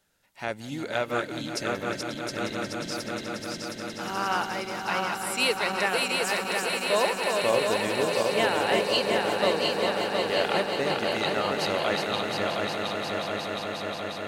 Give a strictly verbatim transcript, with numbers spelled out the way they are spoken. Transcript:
Have you ever eaten? Ah, I, I see it written down. Both? Both the noodles? Yeah, I eat them. Yeah, I've been to Vietnam, so I know.